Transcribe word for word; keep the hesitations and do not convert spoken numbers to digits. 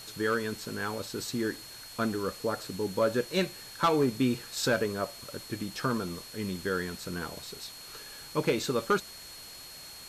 variance analysis here under a flexible budget, and how we'd be setting up uh, to determine any variance analysis. Okay, so the first